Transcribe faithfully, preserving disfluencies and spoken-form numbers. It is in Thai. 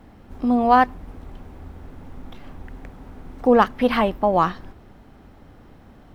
มึงว่ากูรักพี่ไทยปะวะ